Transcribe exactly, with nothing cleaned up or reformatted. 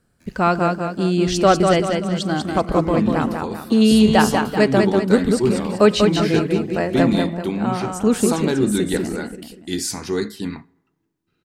Чикаго, и что обязательно нужно попробовать там. И да, в этом выпуске очень много еды, поэтому слушайте.